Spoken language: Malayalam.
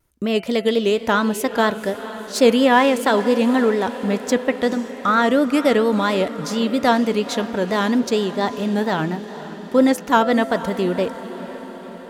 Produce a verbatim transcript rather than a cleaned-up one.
മേഖലകളിലെ താമസക്കാർക്ക് ശരിയായ സൗകര്യങ്ങളുള്ള മെച്ചപ്പെട്ടതും ആരോഗ്യകരവുമായ ജീവിതാന്തരീക്ഷം പ്രദാനം ചെയ്യുക എന്നതാണ് പുനഃസ്ഥാപന പദ്ധതിയുടെ